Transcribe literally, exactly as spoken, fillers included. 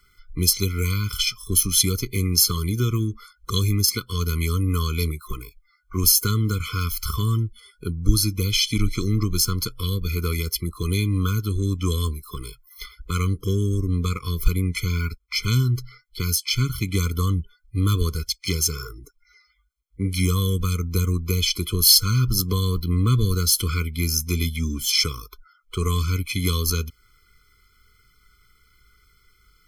مثل رخش خصوصیات انسانی داره و گاهی مثل آدمیان ناله میکنه. رستم در هفت خان بز دشتی رو که اون رو به سمت آب هدایت میکنه مدح و دعا میکنه. بران قرم بر آفرین کرد چند، که از چرخ گردان مبادت گزند. گیا بر در و دشت تو سبز باد، مباد از تو هرگز دل یوز شاد. تو را هر که یازد